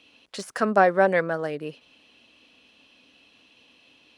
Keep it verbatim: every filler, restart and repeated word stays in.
Just come by runner, my lady.